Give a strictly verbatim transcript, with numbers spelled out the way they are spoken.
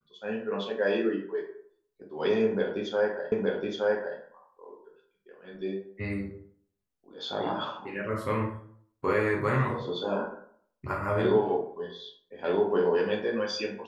estos años que no se ha caído y pues que tú vayas a invertir, sabes caer, invertir, sabes caer, mano. Definitivamente, Sí, esa sí, baja. tienes razón. Pues bueno, Entonces, o sea, es ajá, dime. algo, pues, es algo, pues, obviamente no es cien por ciento